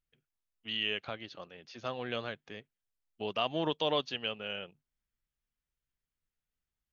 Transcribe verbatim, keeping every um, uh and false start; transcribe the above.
위에 가기 전에 지상훈련 할 때, 뭐 나무로 떨어지면은